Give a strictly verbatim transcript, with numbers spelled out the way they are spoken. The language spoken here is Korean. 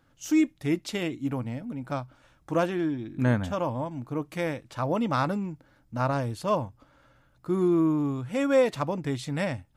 수입 대체 이론이에요. 그러니까 브라질처럼 네네. 그렇게 자원이 많은 나라에서 그 해외 자본 대신에